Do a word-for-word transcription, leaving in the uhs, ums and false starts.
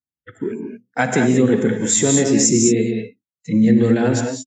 ha tenido repercusiones y sigue teniéndolas